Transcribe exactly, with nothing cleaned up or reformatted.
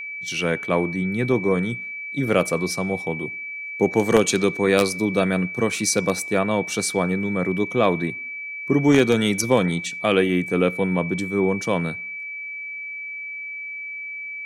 że Klaudii nie dogoni i wraca do samochodu. Po powrocie do pojazdu Damian prosi Sebastiana o przesłanie numeru do Klaudii. Próbuje do niej dzwonić, ale jej telefon ma być wyłączony.